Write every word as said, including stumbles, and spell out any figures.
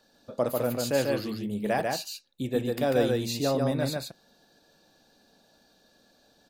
per francesos immigrats i dedicada inicialment a